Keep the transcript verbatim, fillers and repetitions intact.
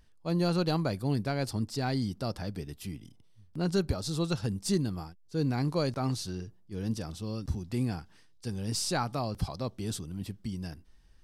换句话说两百公里大概从嘉义到台北的距离，那这表示说这很近了嘛，所以难怪当时有人讲说普丁啊整个人吓到跑到别墅那边去避难。